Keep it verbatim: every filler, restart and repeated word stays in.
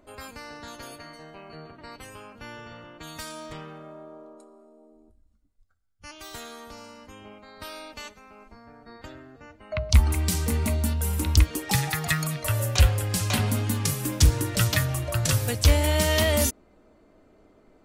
Pretend